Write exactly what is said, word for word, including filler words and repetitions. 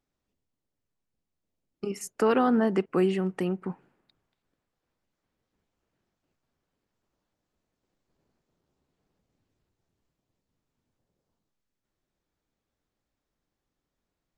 Estourou, né? Depois de um tempo.